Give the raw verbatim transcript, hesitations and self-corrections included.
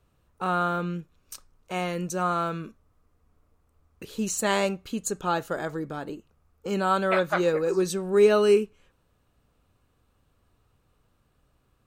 Um, and um, he sang Pizza Pie for Everybody in honor of you. It was really...